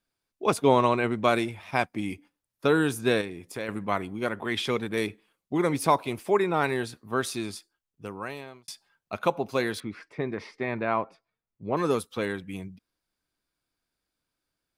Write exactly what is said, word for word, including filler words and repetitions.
What's going on, everybody? Happy Thursday to everybody. We got a great show today. We're going to be talking 49ers versus the Rams. A couple players who tend to stand out. One of those players being